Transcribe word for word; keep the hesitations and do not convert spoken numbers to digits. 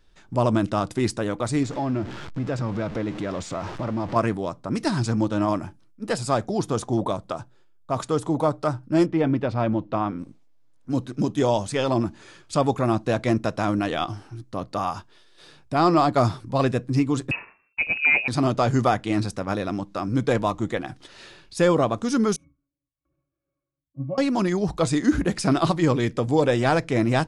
valmentaa Twista, joka siis on, mitä se on vielä pelikielossa, varmaan pari vuotta. Mitähän se muuten on? Mitä se sai? kuusitoista kuukautta? kaksitoista kuukautta? No en tiedä mitä sai, mutta, mutta, mutta joo, siellä on savukranaatteja kenttä täynnä ja tota, tämä on aika valitettavasti, niin kuin sanoin jotain hyvääkin ensestä välillä, mutta nyt ei vaan kykene. Seuraava kysymys. Vaimoni uhkasi yhdeksän avioliittovuoden jälkeen jättää